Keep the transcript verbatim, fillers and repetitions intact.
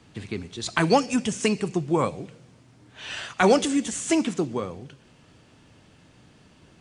images. I want you to think of the world. I want you to think of the world